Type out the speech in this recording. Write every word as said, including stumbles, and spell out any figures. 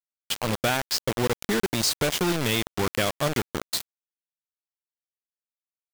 on the backs of what appear to be specially made workout undershirts.